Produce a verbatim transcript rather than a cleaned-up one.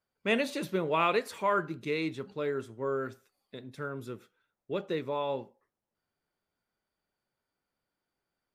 Man, it's just been wild. It's hard to gauge a player's worth in terms of what they've all